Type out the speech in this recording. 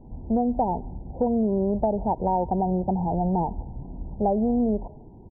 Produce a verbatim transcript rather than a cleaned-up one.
เนื่องจากช่วงนี้บริษัทเรากำลังมีปัญหาอย่างหนักและยิ่งมี